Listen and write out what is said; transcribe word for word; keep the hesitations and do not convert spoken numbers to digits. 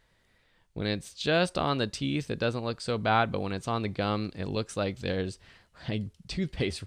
When it's just on the teeth, it doesn't look so bad, but when it's on the gum, it looks like there's like toothpaste